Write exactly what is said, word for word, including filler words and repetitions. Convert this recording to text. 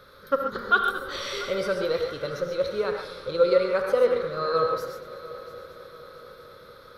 E mi sono divertita, mi sono divertita e li voglio ringraziare perché mi avevano posto